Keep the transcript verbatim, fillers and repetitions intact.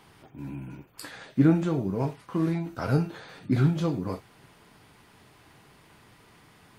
음, 이론적으로 풀링, 다른 이론적으로